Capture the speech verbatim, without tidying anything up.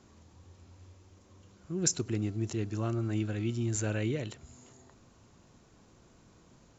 выступление дмитрия билана на евровидении за рояль